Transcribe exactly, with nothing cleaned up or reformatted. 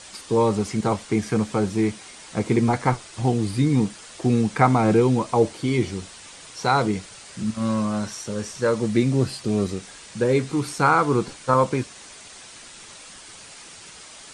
gostosa, assim, tava pensando fazer aquele macarrãozinho com camarão ao queijo, sabe? Nossa, vai ser algo bem gostoso. Daí pro sábado, tava pensando